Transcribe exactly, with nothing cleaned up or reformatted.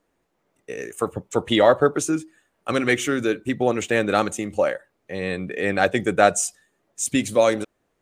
for, for, for P R purposes, I'm going to make sure that people understand that I'm a team player. And, and I think that that's speaks volumes.